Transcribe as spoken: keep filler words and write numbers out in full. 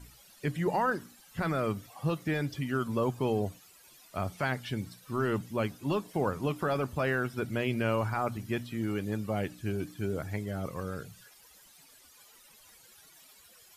if you aren't kind of hooked into your local uh, factions group, like look for it. Look for other players that may know how to get you an invite to, to hang out or